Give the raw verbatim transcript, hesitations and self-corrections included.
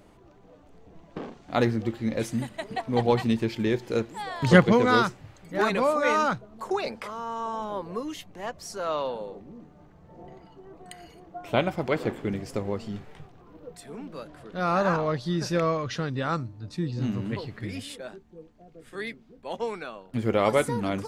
Alex und Glück kriegen Essen. Nur Horchi nicht, der schläft. Äh, ich hab Hunger! Ich hab Hunger! Quink! Oh, Mush Pepso! Kleiner Verbrecherkönig ist der Horchi. Ja, der Horchi ist ja auch schon in die Armen. Natürlich ist er ein Verbrecherkönig. Nicht heute arbeiten? Nein,